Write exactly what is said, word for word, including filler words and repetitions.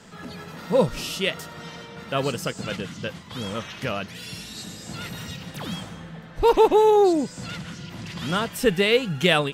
Oh, shit. That would have sucked if I did that. Oh, God. Woo-hoo-hoo! Not today, Gally.